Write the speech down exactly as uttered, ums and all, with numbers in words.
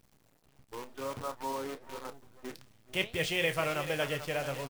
Buongiorno a voi. Che piacere fare una bella chiacchierata con